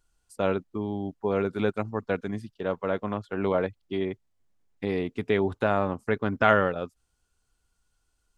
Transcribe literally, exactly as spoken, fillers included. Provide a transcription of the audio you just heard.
usar tu poder de teletransportarte ni siquiera para conocer lugares que, eh, que te gusta frecuentar, ¿verdad?